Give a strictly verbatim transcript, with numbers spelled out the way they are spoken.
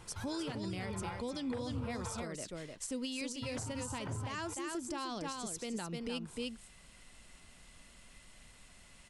wholly on the merits of Golden Rule Hair Restorative. So we years ago set aside thousands of dollars to spend on big, big